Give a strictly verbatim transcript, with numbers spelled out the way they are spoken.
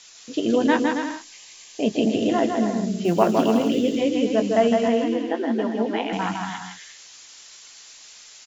Chị luôn á. Thì chị nghĩ là chỉ bọn chị mới bị như thế, thì gần đây thấy rất là nhiều bố mẹ mà